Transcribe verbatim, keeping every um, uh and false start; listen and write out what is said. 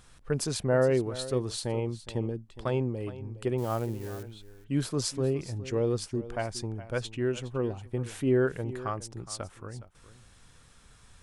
Princess Mary was still the same timid, plain maiden, getting on in years, uselessly and joylessly passing the best years of her life in fear and constant suffering.